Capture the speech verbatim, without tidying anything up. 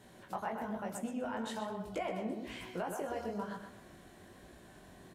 auch einfach noch als Video anschauen, denn was wir heute machen,